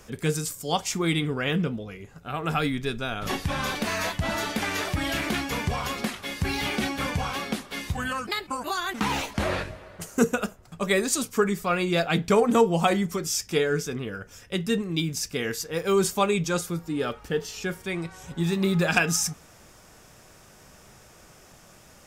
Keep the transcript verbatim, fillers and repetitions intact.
because it's fluctuating randomly. I don't know how you did that. Okay, this was pretty funny, yet I don't know why you put scarce in here. It didn't need scarce. It, it was funny just with the uh, pitch shifting. You didn't need to add